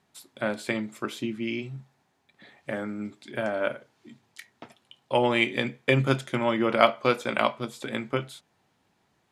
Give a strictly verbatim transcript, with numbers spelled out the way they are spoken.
uh, same for C V, and uh, only in inputs can only go to outputs and outputs to inputs.